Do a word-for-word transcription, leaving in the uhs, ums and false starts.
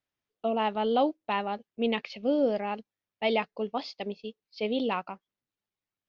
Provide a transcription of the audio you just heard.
Oleval laupäeval minnakse võõral väljakul vastamisi Sevillaga.